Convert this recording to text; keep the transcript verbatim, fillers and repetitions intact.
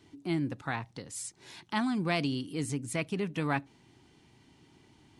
in the practice. Ellen Reddy is Executive Director